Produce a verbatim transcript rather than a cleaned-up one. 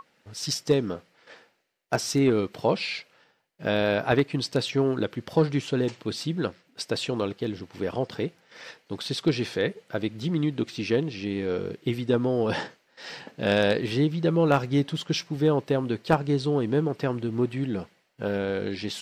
système assez euh, proche, euh, avec une station la plus proche du soleil possible, station dans laquelle je pouvais rentrer. Donc c'est ce que j'ai fait. Avec dix minutes d'oxygène, j'ai euh, évidemment... Euh, Euh, j'ai évidemment largué tout ce que je pouvais en termes de cargaison et même en termes de modules. Euh, j'ai